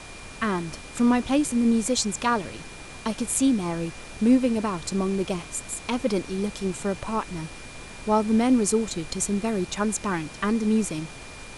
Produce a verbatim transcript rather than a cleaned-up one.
and, from my place in the musicians' gallery, I could see Mary moving about among the guests, evidently looking for a partner, while the men resorted to some very transparent and amusing